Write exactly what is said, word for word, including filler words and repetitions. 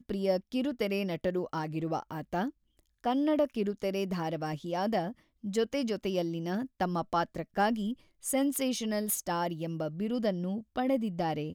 ಜನಪ್ರಿಯ ಕಿರುತೆರೆ ನಟರೂ ಆಗಿರುವ ಆತ, ಕನ್ನಡ ಕಿರುತೆರೆ ಧಾರಾವಾಹಿಯಾದ ಜೊತೆ-ಜೊತೆಯಲಿನ ತಮ್ಮ ಪಾತ್ರಕ್ಕಾಗಿ ಸೆನ್ಸೇಷನಲ್ ಸ್ಟಾರ್ ಎಂಬ ಬಿರುದನ್ನು ಪಡೆದಿದ್ದಾರೆ.